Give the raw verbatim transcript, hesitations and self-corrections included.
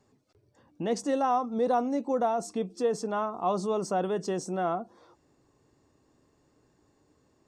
next ఇలా మీరు అన్నీ కూడా స్కిప్ చేసిన హౌస్ హోల్డ్ సర్వే చేసిన